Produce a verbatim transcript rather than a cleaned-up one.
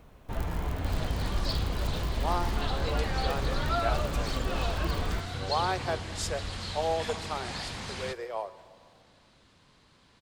Why, why have you set all the times the way they are?